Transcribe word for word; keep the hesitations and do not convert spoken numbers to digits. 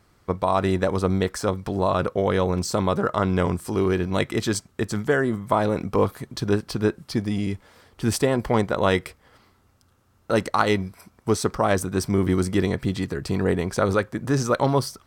a body that was a mix of blood, oil, and some other unknown fluid, and like it's just it's a very violent book to the to the to the to the standpoint that like like I was surprised that this movie was getting a P G thirteen rating, because I was like, this is like almost